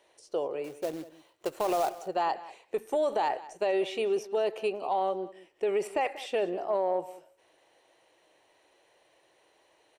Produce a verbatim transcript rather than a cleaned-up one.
stories and the follow-up to that. Before that, though, she was working on the reception of